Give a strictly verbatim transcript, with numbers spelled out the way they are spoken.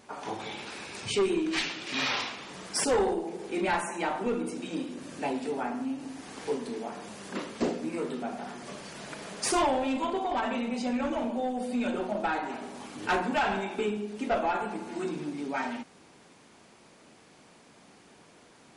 ṣe so èmi àti àbúrò mi ti bí láìjọ wà ní ọ̀dọ̀ wa ní ọ̀dọ̀ bàbá so nǹkan tó kọ̀ wá bí ẹni pé ṣe ni ọlọ́run kó fihàn lọ́kàn balẹ̀ àdúrà mi ni pé kí bàbá wa tètè kúrò nínú ilé wa yẹn.